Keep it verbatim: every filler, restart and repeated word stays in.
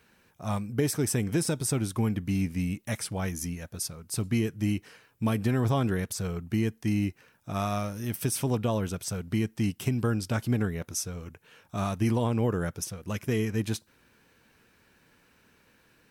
um, basically saying this episode is going to be the X Y Z episode. So be it the My Dinner with Andre episode, be it the uh, Fistful of Dollars episode, be it the Ken Burns documentary episode, uh, the Law and Order episode. Like they, they just...